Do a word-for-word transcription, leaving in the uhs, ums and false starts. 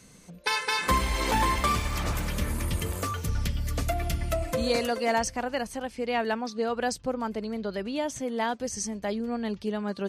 Y en lo que a las carreteras se refiere, hablamos de obras por mantenimiento de vías en la A P sesenta y uno en el kilómetro